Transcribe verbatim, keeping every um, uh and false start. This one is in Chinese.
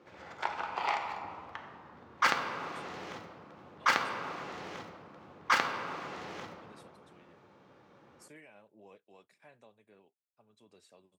小组作业。虽然我我看到那个他们做的小组